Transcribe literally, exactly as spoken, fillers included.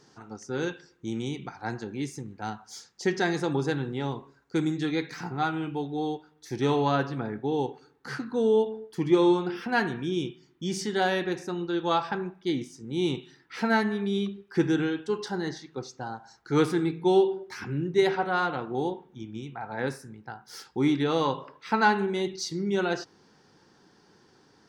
하는 것을 이미 말한 적이 있습니다. 칠 장에서 모세는요, 그 민족의 강함을 보고 두려워하지 말고 크고 두려운 하나님이 이스라엘 백성들과 함께 있으니 하나님이 그들을 쫓아내실 것이다. 그것을 믿고 담대하라 라고 이미 말하였습니다. 오히려 하나님의 진멸하신